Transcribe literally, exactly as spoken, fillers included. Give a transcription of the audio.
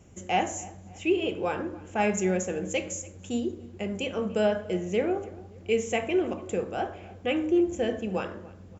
S three eight one five zero seven six P and date of birth is zero is second of October nineteen thirty one